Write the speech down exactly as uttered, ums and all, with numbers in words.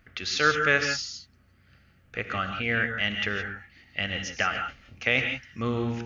to surface, pick on here, enter, and it's done. Okay, move